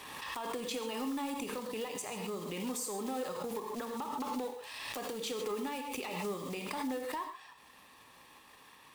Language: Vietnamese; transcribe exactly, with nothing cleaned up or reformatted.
À, từ chiều ngày hôm nay thì không khí lạnh sẽ ảnh hưởng đến một số nơi ở khu vực Đông Bắc Bắc Bộ, và từ chiều tối nay thì ảnh hưởng đến các nơi khác